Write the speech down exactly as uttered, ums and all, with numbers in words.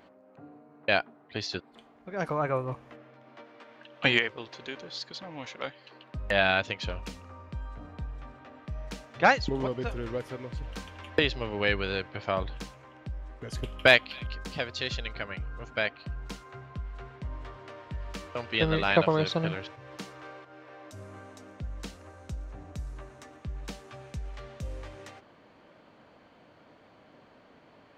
Yeah, please do. Okay, I go, I go, go. Are you able to do this, Kazam, or should I? Yeah, I think so. Guys, move a bit the... to the right side, also. Please move away with it, Befald. That's good. Back, cavitation incoming. Move back. Don't be Can in the line of the something? pillars.